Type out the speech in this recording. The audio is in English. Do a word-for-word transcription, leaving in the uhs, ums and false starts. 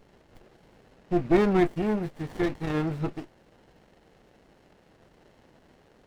He then refused to shake hands with the